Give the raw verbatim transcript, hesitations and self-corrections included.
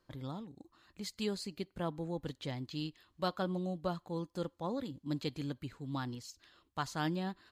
Hari lalu, Listio Sigit Prabowo berjanji bakal mengubah kultur Polri menjadi lebih humanis. Pasalnya,